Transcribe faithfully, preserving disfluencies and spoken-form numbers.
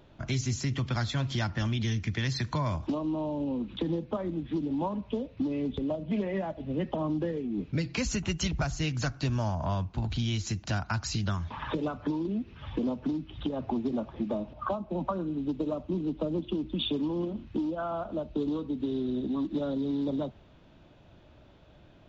Et c'est cette opération qui a permis de récupérer ce corps. Non, non, ce n'est pas une ville morte, mais la ville est répandée. Mais qu'est-ce qui s'était-il passé exactement pour qu'il y ait cet accident? C'est la pluie, c'est la pluie qui a causé l'accident. Quand on parle de la pluie, vous savez qu'ici chez nous, il y a la période de... Il y a la